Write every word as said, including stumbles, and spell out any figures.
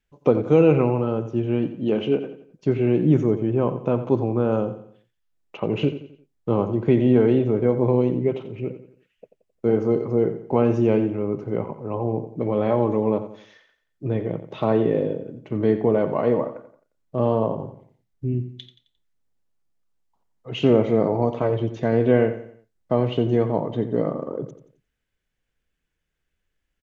本科的时候呢，其实也是就是一所学校，但不同的城市啊，你可以理解为一所学校不同的一个城市。对，所以所以关系啊一直都特别好。然后那我来澳洲了，那个他也准备过来玩一玩。啊，嗯，是的，是的。然后他也是前一阵儿刚申请好这个，